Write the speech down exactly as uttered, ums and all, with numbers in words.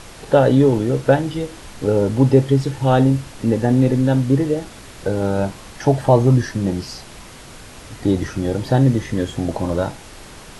daha iyi oluyor. Bence e, bu depresif halin nedenlerinden biri de e, çok fazla düşünmemiz diye düşünüyorum. Sen ne düşünüyorsun bu konuda?